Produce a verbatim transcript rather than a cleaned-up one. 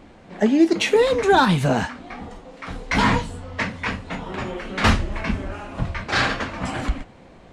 Are you the train driver?